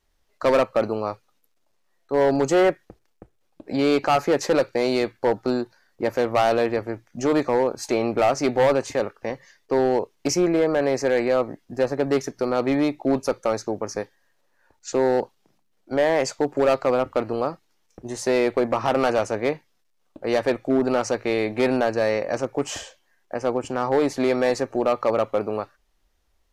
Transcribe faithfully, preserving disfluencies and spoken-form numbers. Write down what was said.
Cover up कर दूंगा। तो मुझे ये काफ़ी अच्छे लगते हैं, ये पर्पल या फिर वायलेट या फिर जो भी कहो स्टेन ग्लास, ये बहुत अच्छे लगते हैं, तो इसीलिए मैंने इसे रखा। जैसा कि देख सकते हो मैं अभी भी कूद सकता हूँ इसके ऊपर से। सो मैं इसको पूरा कवर अप कर दूंगा जिससे कोई बाहर ना जा सके या फिर कूद ना सके, गिर ना जाए, ऐसा कुछ ऐसा कुछ ना हो, इसलिए मैं इसे पूरा कवर अप कर दूंगा।